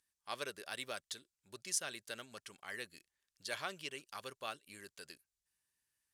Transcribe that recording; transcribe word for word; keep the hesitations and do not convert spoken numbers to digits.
அவரது அறிவாற்றல், புத்திசாலித்தனம் மற்றும் அழகு ஜஹாங்கீரை அவர்பால் இழுத்தது.